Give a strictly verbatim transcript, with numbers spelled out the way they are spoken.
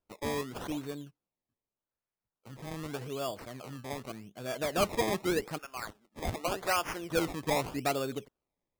early in the season. I'm trying to remember who else. I'm, I'm blanking. That, that, that's the only three that come to mind. Lane Johnson, Jason Frosty, by the way, we get